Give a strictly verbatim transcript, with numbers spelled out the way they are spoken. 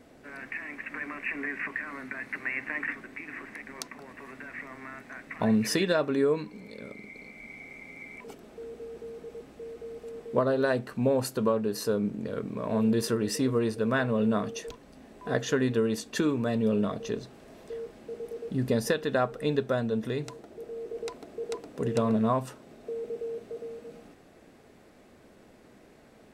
Uh, thanks very much indeed for coming back to me. Thanks for the beautiful sticker report over there from uh, that on C W. What I like most about this um, um, on this receiver is the manual notch. Actually, there is two manual notches. You can set it up independently, put it on and off.